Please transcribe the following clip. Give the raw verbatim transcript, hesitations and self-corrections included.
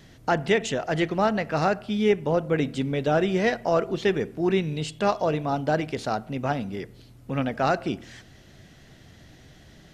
अध्यक्ष अजय कुमार ने कहा कि ये बहुत बड़ी जिम्मेदारी है और उसे वे पूरी निष्ठा और ईमानदारी के साथ निभाएंगे। उन्होंने कहा कि